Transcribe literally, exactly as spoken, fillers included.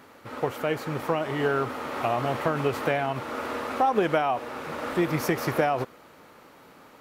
Of course, facing the front here, uh, I'm going to turn this down probably about fifty, sixty thousand.